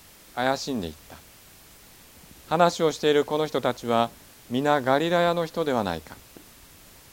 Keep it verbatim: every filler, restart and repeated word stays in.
怪しんでいった。話をしているこの人たちは皆ガリラヤの人ではないか。